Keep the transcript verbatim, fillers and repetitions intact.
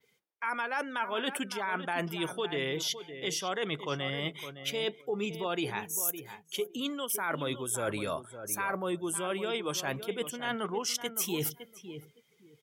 عملا مقاله تو جمع‌بندی خودش اشاره میکنه که امیدواری هست که این نوع سرمایه‌گذاری‌ها سرمایه‌گذاریایی باشن که بتونن رشد تی اف